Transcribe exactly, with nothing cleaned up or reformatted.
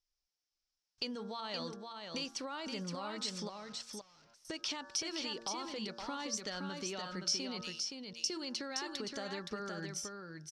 In the wild, In the wild they thrive they in thrive large, in large flocks. But captivity, but captivity often deprives often them of the opportunity, of the opportunity to interact, to interact with, other with other birds.